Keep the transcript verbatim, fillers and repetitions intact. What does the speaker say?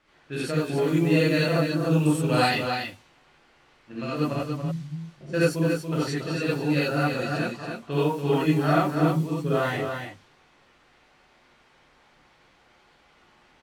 जिसका कोड दिया गया था तो मुस्कुराए मतलब प्रशिक्षण जब हो गया था तो कोडिंग था मुस्कुराए